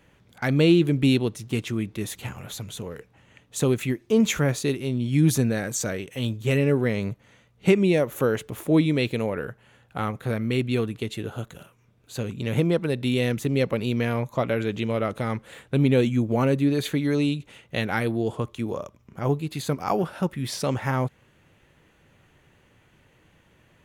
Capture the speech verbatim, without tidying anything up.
I may even be able to get you a discount of some sort. So if you're interested in using that site and getting a ring, hit me up first before you make an order, because um, I may be able to get you the hookup. So, you know, hit me up in the D Ms, hit me up on email, clockdivers at gmail dot com. Let me know that you want to do this for your league, and I will hook you up. I will get you some, I will help you somehow.